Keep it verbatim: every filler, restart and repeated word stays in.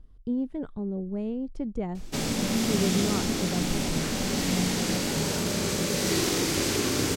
Even on the way to death, he would not give up.